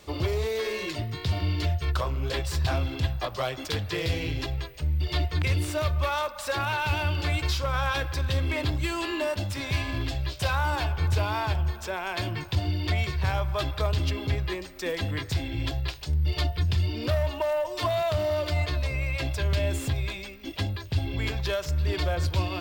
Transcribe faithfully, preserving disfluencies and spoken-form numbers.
away. Come, let's have a brighter day. It's about time we try to live in unity. Time, time, time. We have a country with integrity. No more war and literacy. We'll just live as one.